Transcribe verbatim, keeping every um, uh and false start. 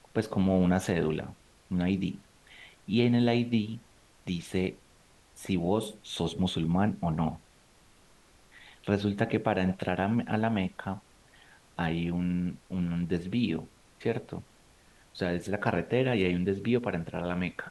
pues como una cédula, un I D. Y en el I D dice si vos sos musulmán o no. Resulta que para entrar a, Me- a la Meca hay un, un desvío, ¿cierto? O sea, es la carretera y hay un desvío para entrar a la Meca.